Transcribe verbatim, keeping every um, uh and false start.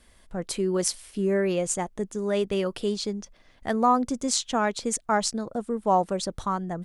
Partout was furious at the delay they occasioned, and longed to discharge his arsenal of revolvers upon them.